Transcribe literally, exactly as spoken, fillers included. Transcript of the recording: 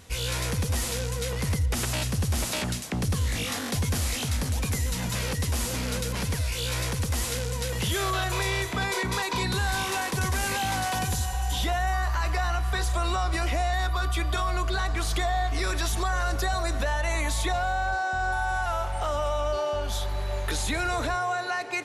You know how I like it.